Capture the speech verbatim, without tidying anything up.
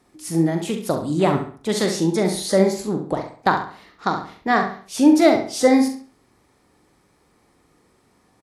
只能去走一样，就是行政申诉管道。好，那行政申